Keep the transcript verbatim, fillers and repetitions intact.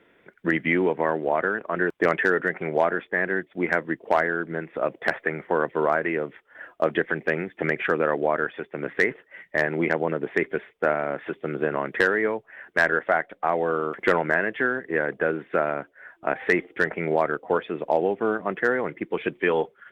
review of our water. Under the Ontario Drinking Water Standards, we have requirements of testing for a variety of, of different things to make sure that our water system is safe, and we have one of the safest uh, systems in Ontario. Matter of fact, our general manager uh, does uh, uh, safe drinking water courses all over Ontario, and people should feel